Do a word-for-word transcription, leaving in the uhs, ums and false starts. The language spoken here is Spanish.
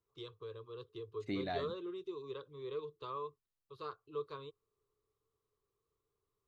tiempos, eran buenos tiempos. Sí, Pues la, yo del Unity hubiera, me hubiera gustado, o sea, lo que a mí